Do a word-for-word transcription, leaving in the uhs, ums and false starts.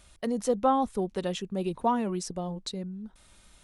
and it's at Barthorpe that I should make inquiries about him.